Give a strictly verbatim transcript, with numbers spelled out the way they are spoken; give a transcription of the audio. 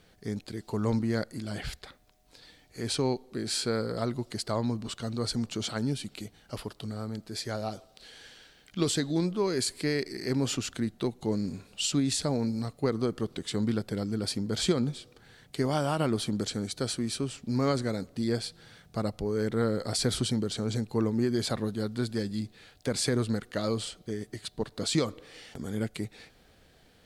entre Colombia y la EFTA. Eso es uh, algo que estábamos buscando hace muchos años y que afortunadamente se ha dado. Lo segundo es que hemos suscrito con Suiza un acuerdo de protección bilateral de las inversiones que va a dar a los inversionistas suizos nuevas garantías para poder uh, hacer sus inversiones en Colombia y desarrollar desde allí terceros mercados de exportación. De manera que